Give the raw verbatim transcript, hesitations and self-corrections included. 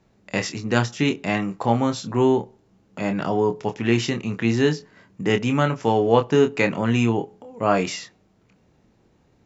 as industry and commerce grow and our population increases the demand for water can only rise